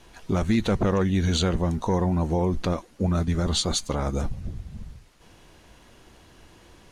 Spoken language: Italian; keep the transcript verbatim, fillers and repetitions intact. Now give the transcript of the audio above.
La vita però gli riserva ancora una volta una diversa strada.